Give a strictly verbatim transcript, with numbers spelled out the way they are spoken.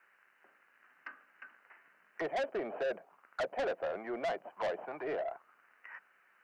It has been said, a telephone unites voice and ear.